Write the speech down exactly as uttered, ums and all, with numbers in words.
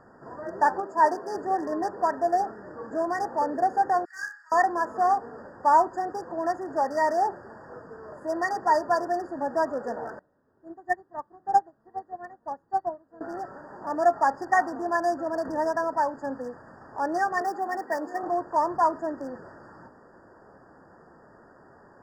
ताकू छाड़ी जो लिमिट करदे जो मैंने पंद्रह टंका पर मास पाँच कौन जरिया से मैंने पारे सुभद्रा योजना किंतु जब प्रकृतर देखिए जो मैंने कष्ट कर पाचिका दीदी मैंने जो मैंने दुई हजार टका पाँच अन्य मैंने जो मैंने पेंशन बहुत कम पाँच